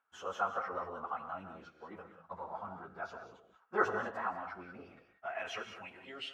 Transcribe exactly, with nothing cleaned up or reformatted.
so sound pressure level in the high nineties or even above one hundred decibels. There's a limit to how much we need. Uh, at a certain point, your ears